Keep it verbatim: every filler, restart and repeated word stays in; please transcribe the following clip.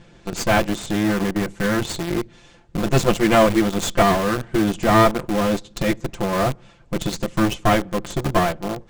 a Sadducee or maybe a Pharisee, but this much we know, he was a scholar whose job it was to take the Torah, which is the first five books of the Bible,